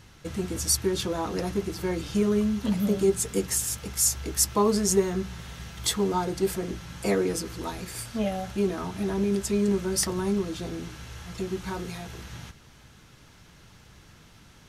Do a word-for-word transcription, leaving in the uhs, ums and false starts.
I think it's a spiritual outlet. I think it's very healing. Mm-hmm. I think it's ex, ex, exposes them to a lot of different areas of life. Yeah. You know, and I mean, it's a universal language, and I think we probably have it.